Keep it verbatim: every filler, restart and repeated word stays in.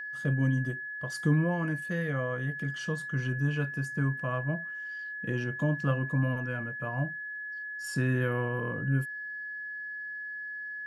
Très bonne idée. Parce que moi, en effet, euh, il y a quelque chose que j'ai déjà testé auparavant et je compte la recommander à mes parents. C'est euh, le